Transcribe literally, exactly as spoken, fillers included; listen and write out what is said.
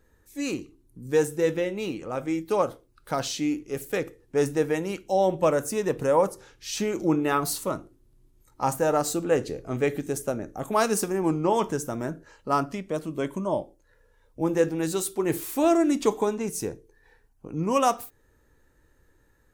fi, veți deveni la viitor, ca și efect, veți deveni o împărăție de preoți și un neam sfânt. Asta era sub lege, în Vechiul Testament. Acum haideți să venim în Noul Testament, la întâi Petru doi cu nouă, unde Dumnezeu spune fără nicio condiție, nu l-a